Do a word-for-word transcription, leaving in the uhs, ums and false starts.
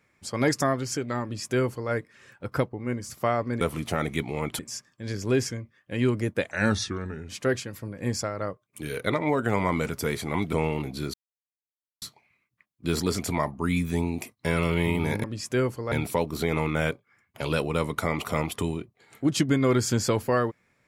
So next time, just sit down and be still for like a couple minutes, five minutes. Definitely trying to get more into it. And just listen, and you'll get the answer and the instruction from the inside out. Yeah, and I'm working on my meditation. I'm doing and just just listen to my breathing, you know what I mean? And be still for like... And focus in on that and let whatever comes, comes to it. What you been noticing so far